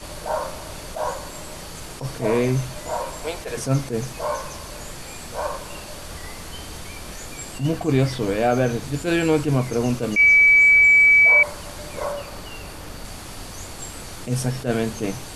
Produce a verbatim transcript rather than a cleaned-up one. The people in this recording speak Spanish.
Ok. Muy interesante. Muy curioso, eh. A ver, yo te doy una última pregunta. Exactamente.